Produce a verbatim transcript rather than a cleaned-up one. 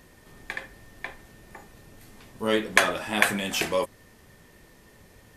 right about a half an inch above.